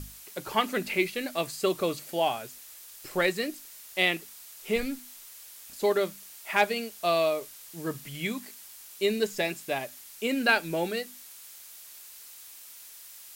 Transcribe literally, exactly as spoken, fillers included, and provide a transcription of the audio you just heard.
a confrontation of Silco's flaws, presence, and him sort of having a rebuke in the sense that in that moment,